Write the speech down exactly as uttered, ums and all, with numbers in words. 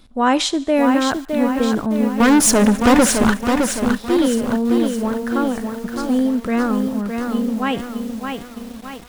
Why should there Why not should there have been only one sort of butterfly? Butterfly be only of one color, plain brown or plain white.